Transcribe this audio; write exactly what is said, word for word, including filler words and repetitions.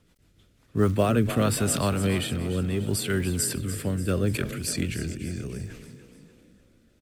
Robotic process automation will enable surgeons to perform delicate procedures easily.